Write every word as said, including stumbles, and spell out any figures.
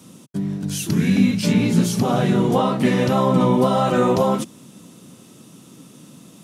Sweet Jesus, while you're walking on the water, won't you